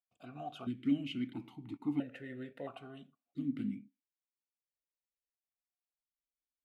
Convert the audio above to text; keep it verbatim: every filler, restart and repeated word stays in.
Elle monte sur les planches avec la troupe du Coventry Repertory Company.